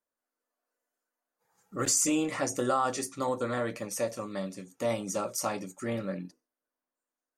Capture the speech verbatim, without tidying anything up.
Racine has the largest North American settlement of Danes outside of Greenland.